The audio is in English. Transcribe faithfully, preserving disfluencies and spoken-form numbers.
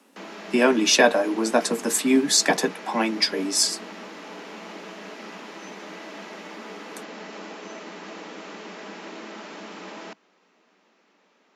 The only shadow was that of the few scattered pine trees.